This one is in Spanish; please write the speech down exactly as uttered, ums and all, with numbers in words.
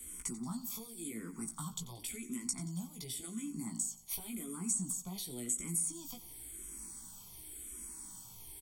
To one full year with optimal treatment and no additional maintenance. Find a licensed specialist and see if it...